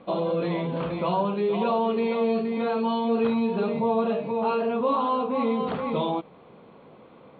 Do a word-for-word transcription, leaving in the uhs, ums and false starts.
سالیانی است که ما ریز خور اربابیم